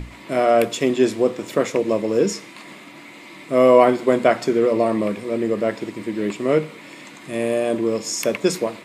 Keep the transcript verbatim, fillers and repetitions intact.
uh, changes what the threshold level is. Oh, I just went back to the alarm mode. Let me go back to the configuration mode, and we'll set this one.